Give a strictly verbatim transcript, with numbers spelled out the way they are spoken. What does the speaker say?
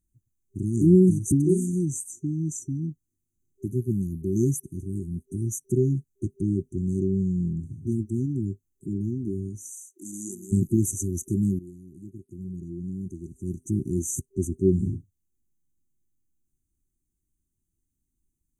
Sí, sí, sí. Yo creo que mi best, arroba mi Castro, te puedo poner un LinkedIn, Colingas, y incluso sabes que no, yo creo que el número uno de Vergarte es P S P.